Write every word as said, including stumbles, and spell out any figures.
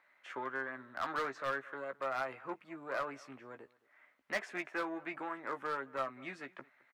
shorter, and I'm really sorry for that, but I hope you at least enjoyed it. Next week, though, we'll be going over the music